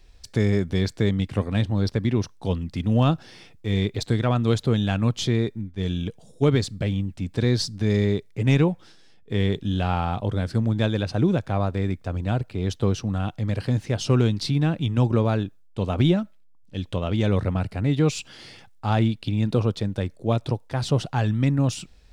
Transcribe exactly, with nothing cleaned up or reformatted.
este, de este microorganismo, de este virus, continúa. Eh, estoy grabando esto en la noche del jueves veintitrés de enero. Eh, la Organización Mundial de la Salud acaba de dictaminar que esto es una emergencia solo en China y no global todavía. El todavía lo remarcan ellos. Hay quinientos ochenta y cuatro casos al menos